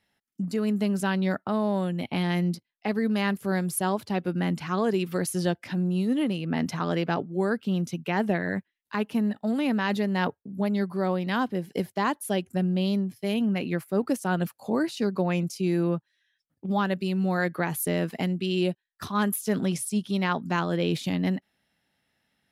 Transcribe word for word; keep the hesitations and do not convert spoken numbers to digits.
doing things on your own and every man for himself type of mentality versus a community mentality about working together. I can only imagine that when you're growing up, if if that's like the main thing that you're focused on, of course you're going to want to be more aggressive and be constantly seeking out validation. And